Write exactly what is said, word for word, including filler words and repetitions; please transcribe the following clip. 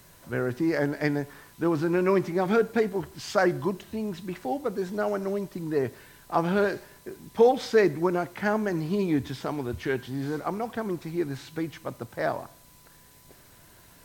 Verity. And, and there was an anointing. I've heard people say good things before, but there's no anointing there. I've heard, Paul said, when I come and hear you to some of the churches, he said, I'm not coming to hear the speech, but the power.